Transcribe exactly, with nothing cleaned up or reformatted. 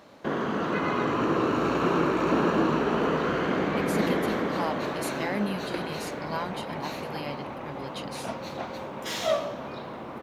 Executive Club is Air Niugini's lounge and affiliated privileges.